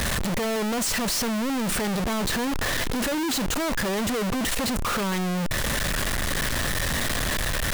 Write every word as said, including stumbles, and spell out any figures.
The girl must have some woman friend about her, if only to talk her into a good fit of crying.